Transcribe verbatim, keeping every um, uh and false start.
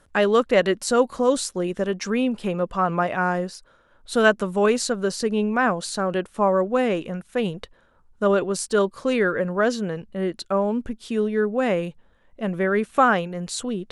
I looked at it so closely that a dream came upon my eyes, so that the voice of the singing mouse sounded far away and faint, though it was still clear and resonant in its own peculiar way, and very fine and sweet.